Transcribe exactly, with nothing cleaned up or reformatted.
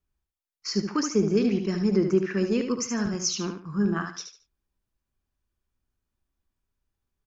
Ce procédé lui permet de déployer observations, remarques